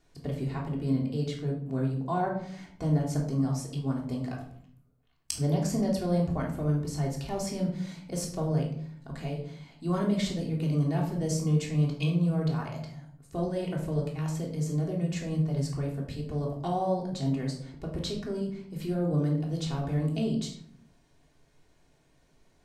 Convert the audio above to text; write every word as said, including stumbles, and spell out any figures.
But if you happen to be in an age group where you are, then that's something else that you want to think of. The next thing that's really important for women besides calcium is folate, okay? You want to make sure that you're getting enough of this nutrient in your diet. Folate or folic acid is another nutrient that is great for people of all genders, but particularly if you're a woman of the childbearing age.